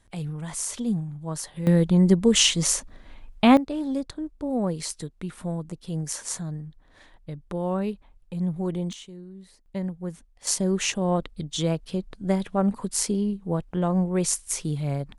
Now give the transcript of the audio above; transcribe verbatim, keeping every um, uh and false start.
A rustling was heard in the bushes, and a little boy stood before the king's son, a boy in wooden shoes and with so short a jacket that one could see what long wrists he had.